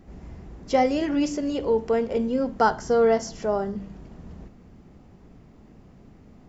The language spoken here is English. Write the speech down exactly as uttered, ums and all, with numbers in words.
Jaleel recently opened a new Bakso restaurant